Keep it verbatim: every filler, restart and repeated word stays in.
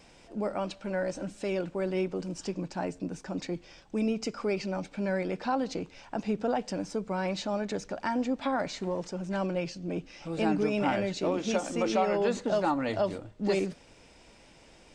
We're entrepreneurs and failed, we're labelled and stigmatised in this country. We need to create an entrepreneurial ecology, and people like Dennis O'Brien, Sean O'Driscoll, Andrew Parrish, who also has nominated me Who's in Andrew Green Parrish? Energy. Oh, He's Sean, C E O Sean O'Driscoll's of, nominated of you. Wave.